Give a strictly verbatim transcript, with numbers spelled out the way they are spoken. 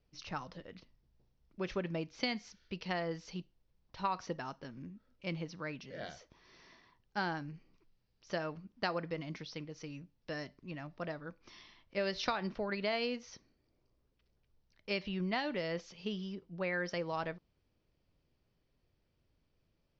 childhood, which would have made sense because he talks about them in his rages. Yeah. Um, so that would have been interesting to see, but you know, whatever. It was shot in forty days. If you notice, he wears a lot of